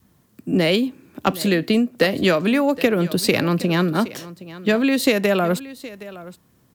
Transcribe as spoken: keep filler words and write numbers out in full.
Nej, absolut Nej. inte. Jag vill ju åka runt och se någonting annat. Jag vill ju se delar av